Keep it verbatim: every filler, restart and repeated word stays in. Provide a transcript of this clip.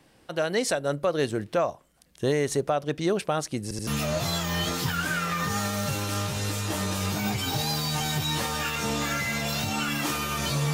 À un moment donné, ça ne donne pas de résultat. C'est Padre Pio, je pense, qui dit...